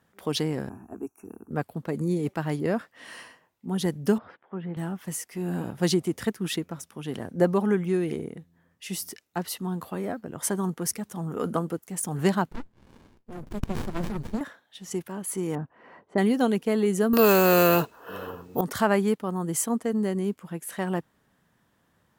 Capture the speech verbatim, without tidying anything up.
projet euh, avec euh, ma compagnie et par ailleurs. Moi, j'adore ce projet-là parce que euh, enfin, j'ai été très touchée par ce projet-là. D'abord, le lieu est juste absolument incroyable. Alors ça, dans le podcast, on, le- dans le podcast, on le verra pas. Euh, Peut-être qu'on le fera sentir. Je sais pas. C'est euh, c'est un lieu dans lequel les hommes euh, ont travaillé pendant des centaines d'années pour extraire la